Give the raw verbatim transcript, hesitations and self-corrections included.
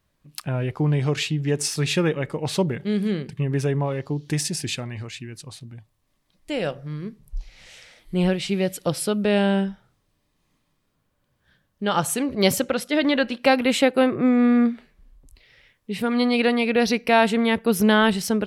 jakou nejhorší věc slyšeli jako o sobě. Mm-hmm. Tak mě by zajímalo, jakou ty jsi slyšela nejhorší věc o sobě. Ty jo. Hm. Nejhorší věc o sobě... No asi mě se prostě hodně dotýká, když jako... Mm, když vám mě někdo někdo říká, že mě jako zná, že jsem